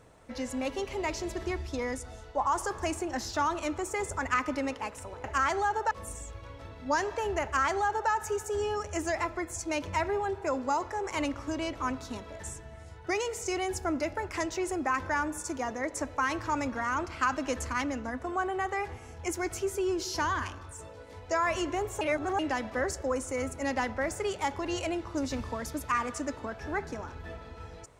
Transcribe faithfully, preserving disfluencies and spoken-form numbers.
Just making connections with your peers while also placing a strong emphasis on academic excellence. What I love about One thing that I love about T C U is their efforts to make everyone feel welcome and included on campus. Bringing students from different countries and backgrounds together to find common ground, have a good time, and learn from one another is where T C U shines. There are events that are diverse voices, and a diversity, equity, and inclusion course was added to the core curriculum.